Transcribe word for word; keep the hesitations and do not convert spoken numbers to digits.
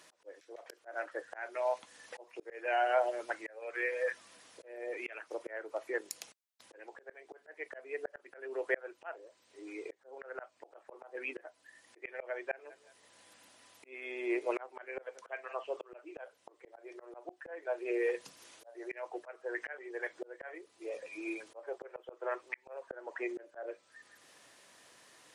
pues eso va a afectar a artesanos, costureras, maquilladores eh, y a las propias agrupaciones. Tenemos que tener en cuenta que Cádiz es la capital europea del par, ¿eh? Y esa es una de las pocas formas de vida que tienen los gaditanos y una manera de buscarnos nosotros la vida, porque nadie nos la busca y nadie nadie viene a ocuparse de Cádiz, del empleo de Cádiz, y, y entonces pues nosotros mismos nos tenemos que inventar